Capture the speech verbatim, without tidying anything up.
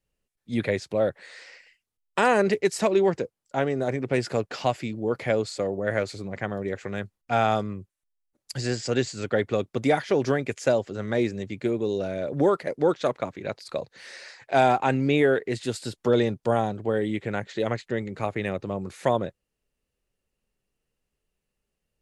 U K supplier. And it's totally worth it. I mean, I think the place is called Coffee Workhouse or Warehouse or something. I can't remember the actual name. Um, this is, so this is a great plug. But the actual drink itself is amazing. If you Google uh, work Workshop Coffee, that's what it's called. Uh, and Mir is just this brilliant brand where you can actually, I'm actually drinking coffee now at the moment from it.